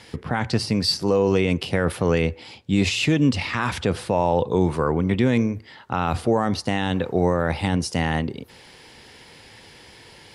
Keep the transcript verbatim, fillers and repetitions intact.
practicing slowly and carefully, you shouldn't have to fall over. When you're doing uh, forearm stand or handstand,